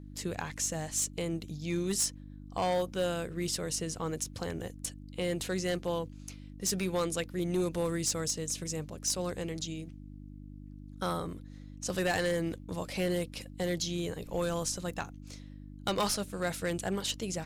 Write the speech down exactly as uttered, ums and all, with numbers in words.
to access and use all the resources on its planet. And for example, this would be ones like renewable resources, for example, like solar energy, um, stuff like that, and then volcanic energy, like oil, stuff like that. Um, also for reference, I'm not sure the exact